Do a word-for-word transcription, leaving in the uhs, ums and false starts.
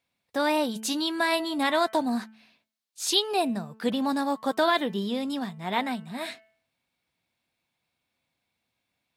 たとえ一人前になろうとも、新年の贈り物を断る理由にはならないな。